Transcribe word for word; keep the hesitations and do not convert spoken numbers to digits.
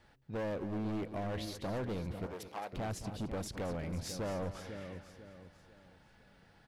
that we are starting for this podcast to keep us going. So